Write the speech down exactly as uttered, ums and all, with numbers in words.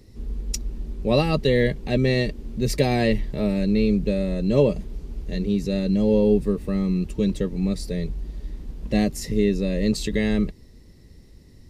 While out there, I met this guy uh, named uh, Noah, and he's uh, Noah over from Twin Turbo Mustang. That's his uh, Instagram.